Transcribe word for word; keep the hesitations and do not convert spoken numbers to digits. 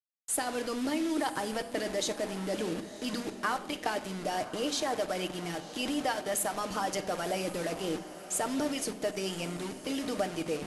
ಸಾವಿರದ ಒಂಬೈನೂರ ಐವತ್ತರ ದಶಕದಿಂದಲೂ ಇದು ಆಫ್ರಿಕಾದಿಂದ ಏಷ್ಯಾದವರೆಗಿನ ಕಿರಿದಾದ ಸಮಭಾಜಕ ವಲಯದೊಳಗೆ ಸಂಭವಿಸುತ್ತದೆ ಎಂದು ತಿಳಿದುಬಂದಿದೆ.